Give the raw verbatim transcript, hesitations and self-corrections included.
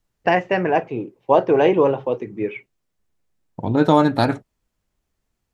انت عايز تعمل اكل في وقت قليل ولا في وقت كبير؟ والله طبعا انت عارف